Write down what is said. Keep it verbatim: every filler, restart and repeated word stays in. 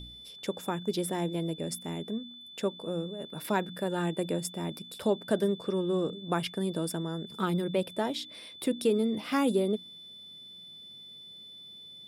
Çok farklı cezaevlerinde gösterdim. Çok e, fabrikalarda gösterdik. TOP Kadın Kurulu Başkanıydı o zaman Aynur Bektaş. Türkiye'nin her yerini